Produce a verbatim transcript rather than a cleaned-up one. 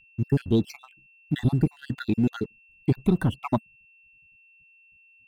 നിന്റെ അപേക്ഷ നിരന്തരമായി തരുന്നത് എത്ര കഷ്ടമാണ്.